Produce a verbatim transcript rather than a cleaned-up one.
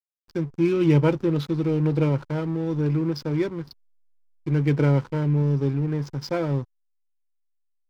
sentido y aparte nosotros no trabajamos de lunes a viernes, sino que trabajamos de lunes a sábado.